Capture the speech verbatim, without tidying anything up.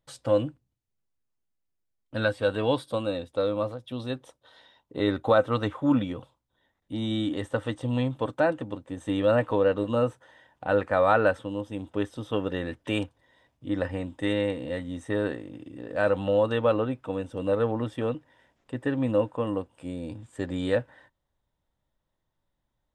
Boston, en la ciudad de Boston, en el estado de Massachusetts, el cuatro de julio. Y esta fecha es muy importante porque se iban a cobrar unas alcabalas, unos impuestos sobre el té. Y la gente allí se eh, armó de valor y comenzó una revolución que terminó con lo que sería